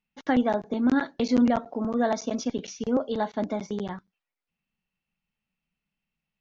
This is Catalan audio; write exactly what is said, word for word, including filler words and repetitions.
La part referida al tema és un lloc comú de la ciència-ficció i la fantasia.